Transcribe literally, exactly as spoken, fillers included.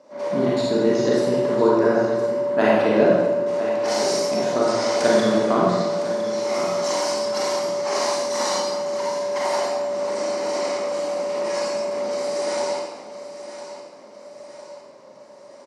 Let's do this. Just need to hold the right trigger and first control the prompts.